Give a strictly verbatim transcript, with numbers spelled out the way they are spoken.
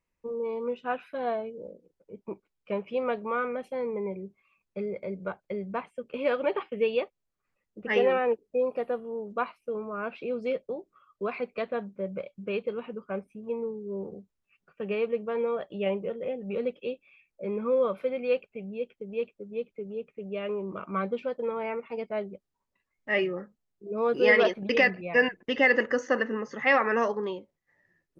م- مش عارفة. كان في مجموعة مثلا من ال... ال- الب- البحث وك- هي أغنية تحفيزية بتتكلم ايوه. عن اتنين كتبوا بحث ومعرفش ايه وزهقوا. واحد كتب ب- بقية الواحد وخمسين، و... فجايب لك بقى ان هو يعني بيقول ايه بيقول لك ايه ان هو فضل يكتب يكتب يكتب يكتب يكتب، يعني ما ما عندوش وقت ان هو يعمل حاجة تانية، ايوه. ان هو طول يعني الوقت دي كانت بيكتب يعني. كان دي كانت القصه اللي في المسرحيه وعملوها اغنيه.